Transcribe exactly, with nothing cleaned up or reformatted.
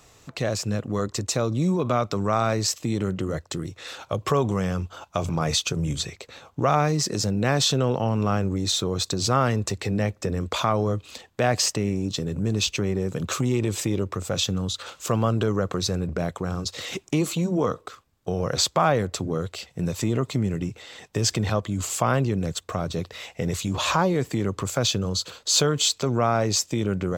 Podcast Network to tell you about the Rise Theater Directory, a program of Maestro Music. Rise is a national online resource designed to connect and empower backstage and administrative and creative theater professionals from underrepresented backgrounds. If you work or aspire to work in the theater community, this can help you find your next project. And if you hire theater professionals, search the Rise Theater Directory.